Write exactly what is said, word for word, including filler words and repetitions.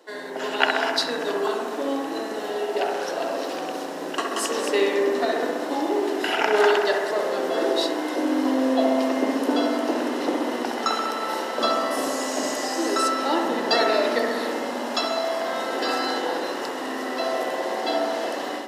To the one pool in the yacht club. This is a private pool for yacht club members. It's popping right out here.